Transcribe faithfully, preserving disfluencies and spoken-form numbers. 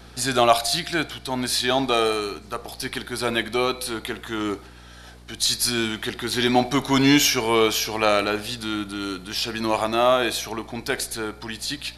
disais dans l'article, tout en essayant d'apporter quelques anecdotes, quelques, petites, quelques éléments peu connus sur, sur la, la vie de, de, de Shabino Arana et sur le contexte politique